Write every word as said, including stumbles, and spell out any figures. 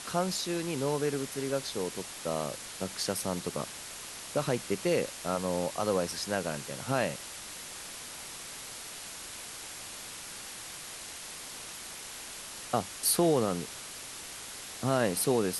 監修にノーベル物理学賞を取った学者さんとかが入ってて、あの、アドバイスしながらみたいな。はい。あ、そうなん、はい、そうです。